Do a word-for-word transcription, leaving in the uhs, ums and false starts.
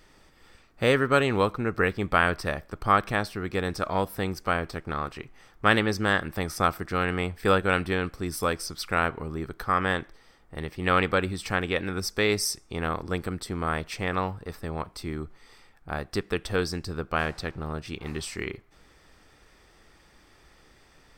Hey everybody, and welcome to Breaking Biotech, the podcast where we get into all things biotechnology. My name is Matt, and thanks a lot for joining me. If you like what I'm doing, please like, subscribe, or leave a comment. And if you know anybody who's trying to get into the space, you know, link them to my channel if they want to uh, dip their toes into the biotechnology industry.